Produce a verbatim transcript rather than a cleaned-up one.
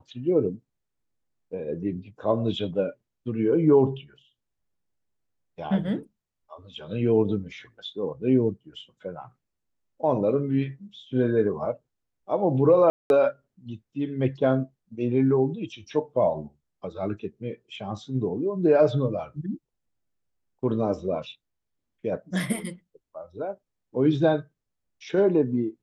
hatırlıyorum. E, diyelim ki Kanlıca'da duruyor, yoğurt yiyorsun. Yani hı hı. Kanlıca'nın yoğurdu meşhur mesela, orada yoğurt yiyorsun falan. Onların bir süreleri var. Ama buralarda gittiğim mekan belirli olduğu için çok pahalı. Pazarlık etme şansın da oluyor. Onu da yazmıyorlar. Kurnazlar. Fiyat fazla. O yüzden şöyle bir